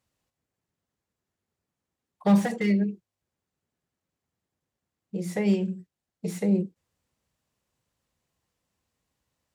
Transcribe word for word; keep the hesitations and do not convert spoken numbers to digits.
Com certeza. Isso aí. Isso aí.